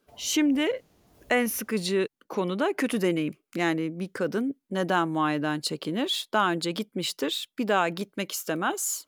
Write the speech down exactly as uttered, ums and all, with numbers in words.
Şimdi en sıkıcı konu da kötü deneyim. Yani bir kadın neden muayeneden çekinir? Daha önce gitmiştir, bir daha gitmek istemez.